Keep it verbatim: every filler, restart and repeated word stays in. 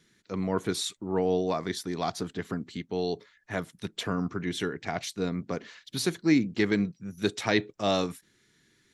amorphous role. Obviously, lots of different people have the term producer attached to them, but specifically given the type of